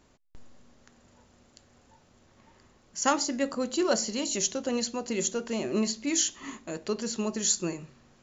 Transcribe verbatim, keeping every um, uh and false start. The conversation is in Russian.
сам себе крутила с речи что то не смотри что ты не спишь то ты смотришь сны